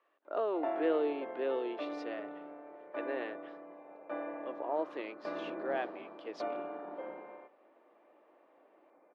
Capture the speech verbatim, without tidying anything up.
"Oh, Billy, Billy," she said. And then, of all things, she grabbed me and kissed me.